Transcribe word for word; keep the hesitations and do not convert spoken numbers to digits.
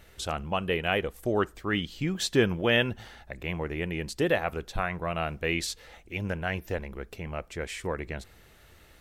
On Monday night, a four three Houston win, a game where the Indians did have the tying run on base in the ninth inning, but came up just short against